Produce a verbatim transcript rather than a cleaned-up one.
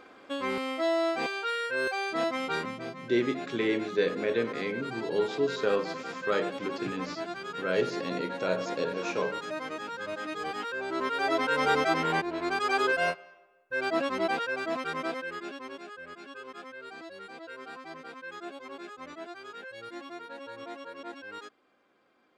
David claims that Madam Eng, who also sells fried glutinous rice and egg tarts at her shop,